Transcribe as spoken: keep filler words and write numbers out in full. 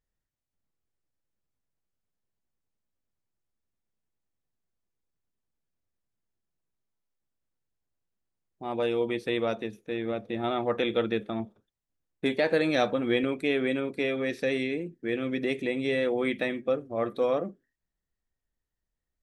हाँ भाई, वो भी सही बात है, सही बात है। हाँ ना, होटल कर देता हूँ। फिर क्या करेंगे अपन, वेन्यू के वेन्यू के वैसे ही वेन्यू भी देख लेंगे वही टाइम पर, और तो और